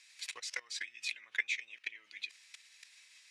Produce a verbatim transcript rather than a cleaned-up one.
стала свидетелем окончания периода